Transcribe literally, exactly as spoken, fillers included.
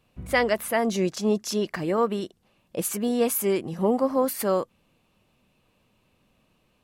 さんがつさんじゅういちにち火曜日、エスビーエス 日本語放送